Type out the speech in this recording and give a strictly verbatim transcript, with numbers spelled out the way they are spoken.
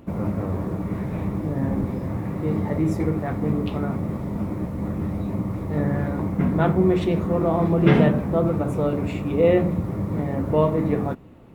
حديث رو تقدیم میکنم. مرحوم شیخ الله آملی در کتاب وسائل الشیعه باب جهاد